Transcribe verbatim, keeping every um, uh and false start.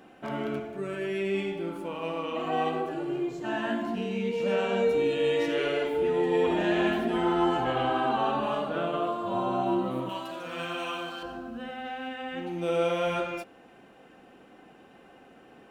And pray the Father, and he shall teach you and you about all that.